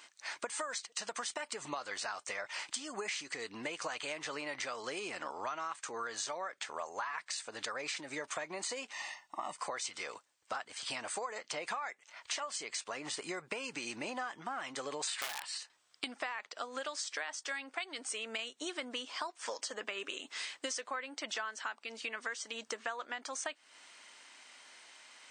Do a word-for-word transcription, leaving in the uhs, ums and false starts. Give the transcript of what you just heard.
But first, to the prospective mothers out there, do you wish you could make like Angelina Jolie and run off to a resort to relax for the duration of your pregnancy? Well, of course you do. But if you can't afford it, take heart. Chelsea explains that your baby may not mind a little stress. In fact, a little stress during pregnancy may even be helpful to the baby. This according to Johns Hopkins University Developmental Psych...